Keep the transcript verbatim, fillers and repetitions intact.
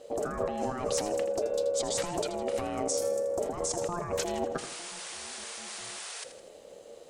You'll be more upset, so stay tuned, fans. Let's support our team.